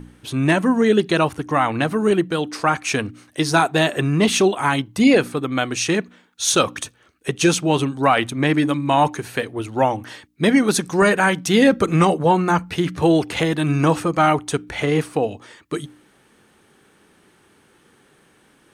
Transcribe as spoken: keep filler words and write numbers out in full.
never really get off the ground, never really build traction, is that their initial idea for the membership sucked. It just wasn't right. Maybe the market fit was wrong. Maybe it was a great idea, but not one that people cared enough about to pay for. But